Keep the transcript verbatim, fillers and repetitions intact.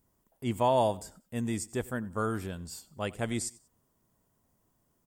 evolved in these different versions? Like, have you